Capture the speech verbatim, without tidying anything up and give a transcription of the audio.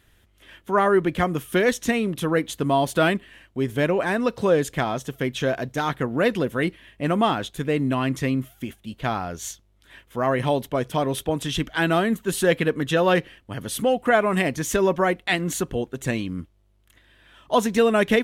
Ferrari will become the first team to reach the milestone, with Vettel and Leclerc's cars to feature a darker red livery in homage to their nineteen fifty cars. Ferrari holds both title sponsorship and owns the circuit at Mugello. We'll have a small crowd on hand to celebrate and support the team. Aussie Dylan O'Keefe